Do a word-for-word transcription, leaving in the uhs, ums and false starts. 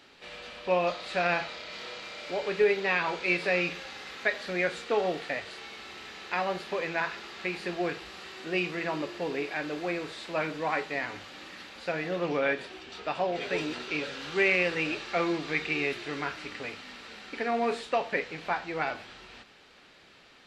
but uh, what we're doing now is a effectively a stall test. Alan's putting that piece of wood levering on the pulley and the wheels slowed right down. So in other words, the whole thing is really over geared dramatically. You can almost stop it, in fact you have.